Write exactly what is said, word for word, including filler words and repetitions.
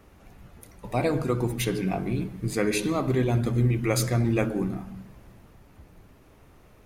"O parę kroków przed nami zalśniła brylantowymi blaskami laguna."